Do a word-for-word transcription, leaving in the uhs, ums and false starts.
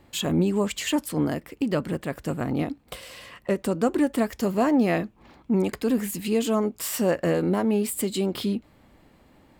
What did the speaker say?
miłość, szacunek i dobre traktowanie. To dobre traktowanie niektórych zwierząt ma miejsce dzięki